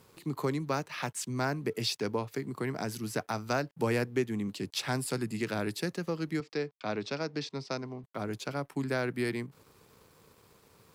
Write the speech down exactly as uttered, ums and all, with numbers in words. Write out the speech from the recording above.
میکنیم باید حتما به اشتباه فکر میکنیم. از روز اول باید بدونیم که چند سال دیگه قراره چه اتفاقی بیفته، قراره چقدر بشناسنمون، قراره چقدر پول در بیاریم.